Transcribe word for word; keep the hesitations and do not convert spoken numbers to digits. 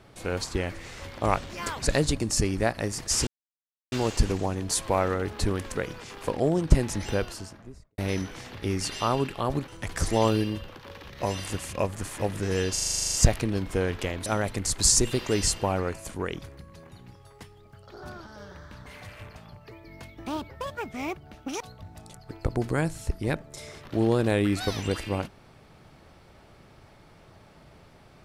first, yeah. Alright, so as you can see, that is similar to the one in Spyro two and three. For all intents and purposes, this game is, I would, I would, a clone of the, of the, of the second and third games. I reckon specifically Spyro three. Bubble breath, yep. We'll learn how to use bubble breath right